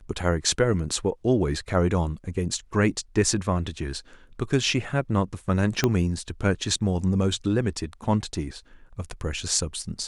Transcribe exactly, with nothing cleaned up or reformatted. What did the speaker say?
but her experiments were always carried on against great disadvantages because she had not the financial means to purchase more than the most limited quantities of the precious substance.